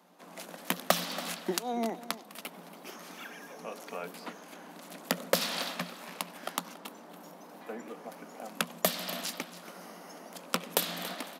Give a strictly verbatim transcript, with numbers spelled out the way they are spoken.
Ooh. That's close. Don't look like a pen.